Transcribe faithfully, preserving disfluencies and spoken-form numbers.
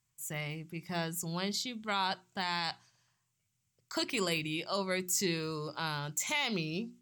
say, because when she brought that cookie lady over to uh, Tammy,